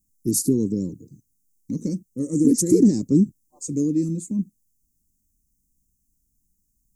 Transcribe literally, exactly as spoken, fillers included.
is still available. Okay. Are, are there Which trade could happen. Possibility on this one?